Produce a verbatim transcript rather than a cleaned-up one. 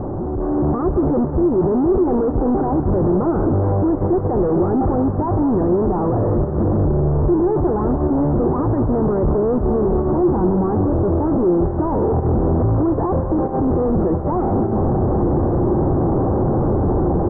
As you can see, the median listing price for the month was just under one point seven million dollars. Compared to last year, the average number of days units spent on the market before being sold was up sixty-three percent.